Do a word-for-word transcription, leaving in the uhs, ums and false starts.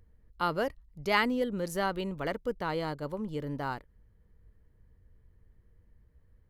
அவர் Daniel மிர்சாவின் வளர்ப்புத் தாயாகவும் இருந்தார்.